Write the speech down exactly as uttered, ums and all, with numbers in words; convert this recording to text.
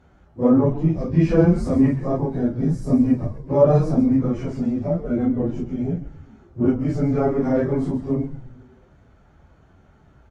और लोग की अतिशय संहिता को कहते हैं। संहिता द्वारा संधिकर्ष संहिता पहले हम पढ़ चुके हैं। वृद्धि संज्ञा विधायकम सूत्रम